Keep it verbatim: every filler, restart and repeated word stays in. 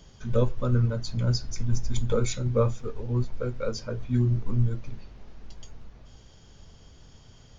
Eine Laufbahn im nationalsozialistischen Deutschland war für Rosberg als Halbjuden unmöglich.